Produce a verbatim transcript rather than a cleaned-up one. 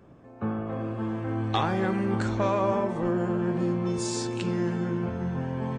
I am covered in skin.